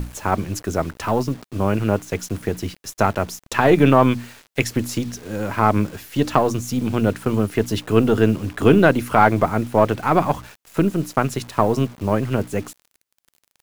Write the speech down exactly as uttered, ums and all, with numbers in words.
Es haben insgesamt eintausendneunhundertsechsundvierzig Startups teilgenommen. Explizit äh, haben viertausendsiebenhundertfünfundvierzig Gründerinnen und Gründer die Fragen beantwortet, aber auch fünfundzwanzigtausendneunhundertsechs